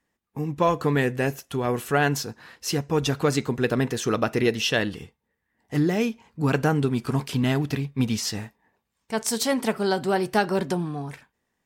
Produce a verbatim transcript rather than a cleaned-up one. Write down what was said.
Un po' come Death to Our Friends si appoggia quasi completamente sulla batteria di Shelley. E lei, guardandomi con occhi neutri, mi disse: cazzo c'entra con la dualità Gordon Moore?